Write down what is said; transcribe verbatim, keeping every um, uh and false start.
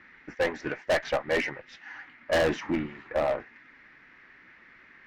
the things that affects our measurements. As we uh,